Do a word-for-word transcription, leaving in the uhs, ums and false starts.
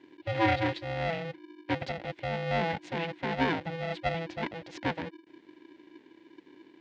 He lied out in the rain, evidently feeling more at saying farewell than he was willing to let me discover.